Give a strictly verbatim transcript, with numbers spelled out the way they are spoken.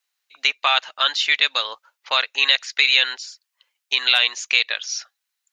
the path unsuitable for inexperienced inline skaters.